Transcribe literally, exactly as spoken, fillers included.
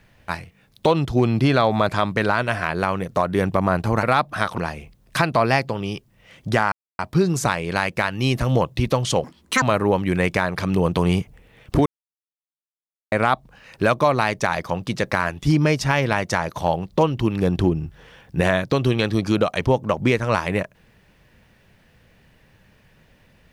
ไปต้นทุนที่เรามาทำเป็นร้านอาหารเราเนี่ยต่อเดือนประมาณเท่าไหร่รับหักไหลขั้นตอนแรกตรงนี้อย่าเพิ่งใส่รายการหนี้ทั้งหมดที่ต้องส่งมารวมอยู่ในการคำนวณตรงนี้พูดรายรับแล้วก็รายจ่ายของกิจการที่ไม่ใช่รายจ่ายของต้นทุนเงินทุนนะฮะต้นทุนเงินทุนคือดอกไอ้พวกดอกเบี้ยทั้งหลายเนี่ย